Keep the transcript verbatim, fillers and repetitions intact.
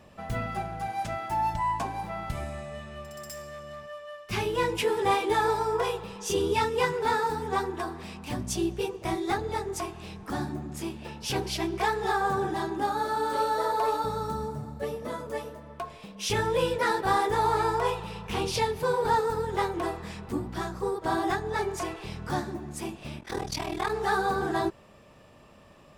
太阳出来喽喂，喜洋洋朗朗喽，跳起扁担朗朗嘴，光嘴上山岗喽朗喽，手里拿把锣喂，开山斧哦朗喽，不怕虎豹朗朗嘴，光嘴喝柴朗喽朗。